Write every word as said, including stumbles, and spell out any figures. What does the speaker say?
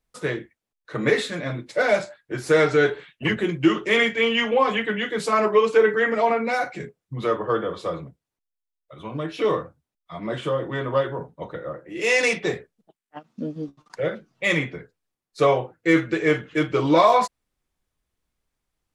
State Commission and the test, it says that you can do anything you want. You can you can sign a real estate agreement on a napkin. Who's ever heard that besides me? I just want to make sure. I'll make sure we're in the right room. Okay, all right. Anything. Mm-hmm. Okay, anything. So if the if if the law